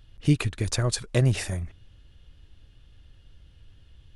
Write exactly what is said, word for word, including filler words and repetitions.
He could get out of anything.